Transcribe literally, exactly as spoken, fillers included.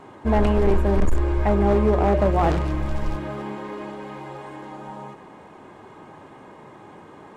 Many reasons. I know you are the one.